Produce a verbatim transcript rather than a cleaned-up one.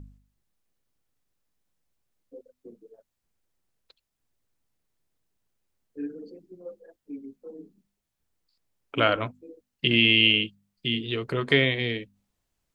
Claro. Y, y yo creo que